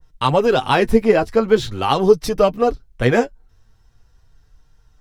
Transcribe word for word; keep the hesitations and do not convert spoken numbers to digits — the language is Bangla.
আমাদের আয় থেকে আজকাল বেশ লাভ হচ্ছে তো আপনার, তাই না?